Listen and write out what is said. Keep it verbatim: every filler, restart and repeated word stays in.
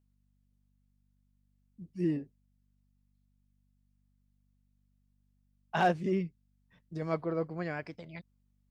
Sí. Ah, sí. Yo me acuerdo cómo llamaba que tenía.